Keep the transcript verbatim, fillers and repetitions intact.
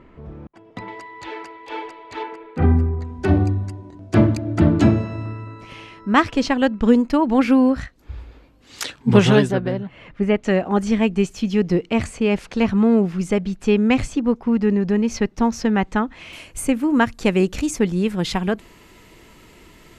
Marc et Charlotte Brunto, bonjour. Bonjour, bonjour Isabelle. Vous êtes en direct des studios de R C F Clermont où vous habitez. Merci beaucoup de nous donner ce temps ce matin. C'est vous, Marc, qui avez écrit ce livre, Charlotte.